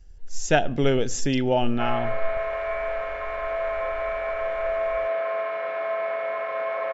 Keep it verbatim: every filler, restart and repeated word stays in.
Set blue at C one now.